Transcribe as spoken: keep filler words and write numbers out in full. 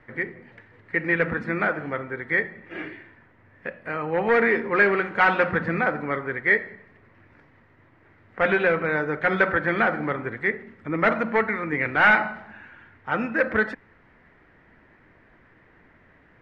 கிட்னியில் பிரச்சனைனா அதுக்கு மருந்து இருக்கு. ஒவ்வொரு உழைவுகளுக்கு காலில் பிரச்சனைனா அதுக்கு மருந்து இருக்கு. பல்லில் கண்ணில் பிரச்சனைனா அதுக்கு மருந்து இருக்கு. அந்த மருந்து போட்டுட்டு இருந்தீங்கன்னா அந்த பிரச்சனை